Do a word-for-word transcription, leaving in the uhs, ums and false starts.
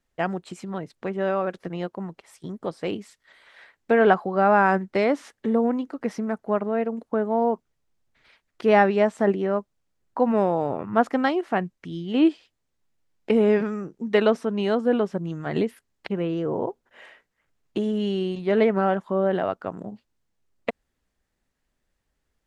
ya muchísimo después, yo debo haber tenido como que cinco o seis, pero la jugaba antes. Lo único que sí me acuerdo era un juego que había salido como más que nada infantil, em, de los sonidos de los animales, creo, y yo le llamaba el juego de la vaca mu.